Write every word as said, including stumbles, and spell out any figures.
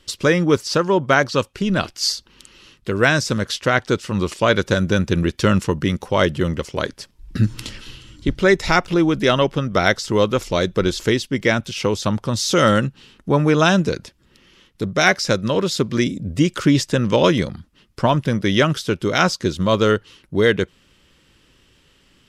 was playing with several bags of peanuts, the ransom extracted from the flight attendant in return for being quiet during the flight. He played happily with the unopened bags throughout the flight, but his face began to show some concern when we landed. The bags had noticeably decreased in volume, prompting the youngster to ask his mother where the